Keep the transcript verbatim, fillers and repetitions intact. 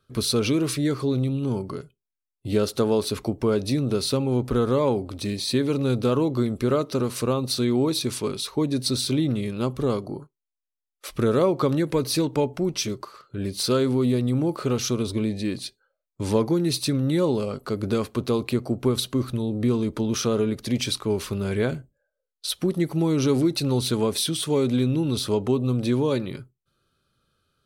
Пассажиров ехало немного. Я оставался в купе один до самого Прерау, где северная дорога императора Франца Иосифа сходится с линией на Прагу. В Прерау ко мне подсел попутчик, лица его я не мог хорошо разглядеть. В вагоне стемнело, когда в потолке купе вспыхнул белый полушар электрического фонаря. Спутник мой уже вытянулся во всю свою длину на свободном диване.